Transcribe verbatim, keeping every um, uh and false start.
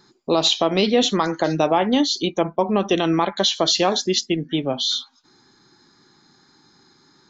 Les femelles manquen de banyes i tampoc no tenen marques facials distintives.